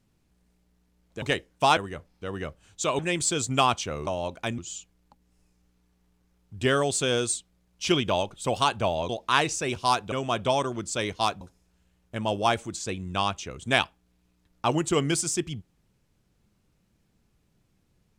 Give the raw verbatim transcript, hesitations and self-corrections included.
Okay, five. There we go. There we go. So name says nacho dog. I Daryl says chili dog. So hot dog. Well, I say hot dog. No, my daughter would say hot dog, and my wife would say nachos. Now, I went to a Mississippi.